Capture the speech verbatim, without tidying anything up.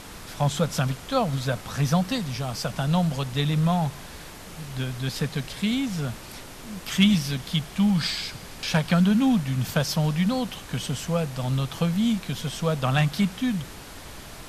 François de Saint-Victor vous a présenté déjà un certain nombre d'éléments de, de cette crise, crise qui touche chacun de nous d'une façon ou d'une autre, que ce soit dans notre vie, que ce soit dans l'inquiétude